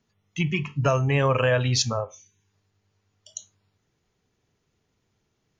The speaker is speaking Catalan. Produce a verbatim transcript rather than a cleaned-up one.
típic del neorealisme.